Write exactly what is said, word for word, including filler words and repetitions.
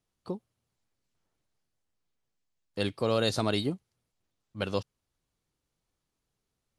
Co- El color es amarillo, verdoso.